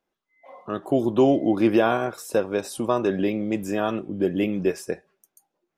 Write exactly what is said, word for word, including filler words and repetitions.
Un cours d'eau ou rivière servait souvent de ligne médiane ou de ligne d'essai.